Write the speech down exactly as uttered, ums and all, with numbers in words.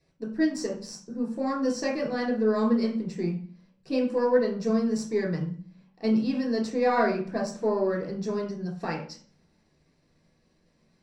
The princeps, who formed the second line of the Roman infantry, came forward and joined the spearmen, and even the triarii pressed forward and joined in the fight.